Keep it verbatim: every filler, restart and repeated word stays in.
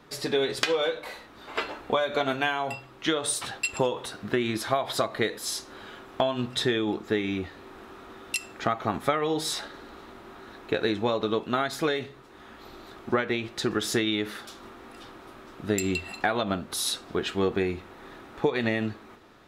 To do its work, we're gonna now just put these half sockets onto the tri-clamp ferrules, get these welded up nicely, ready to receive the elements which we'll be putting in